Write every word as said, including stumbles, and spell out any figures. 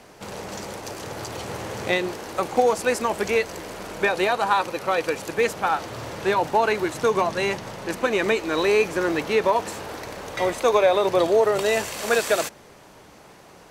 And of course, let's not forget about the other half of the crayfish, the best part, the old body we've still got there. There's plenty of meat in the legs and in the gearbox. And we've still got our little bit of water in there, and we're just going to